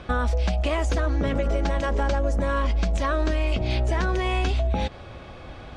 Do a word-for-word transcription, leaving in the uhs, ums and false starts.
off. Guess I'm everything that I thought I was not. Tell me, tell me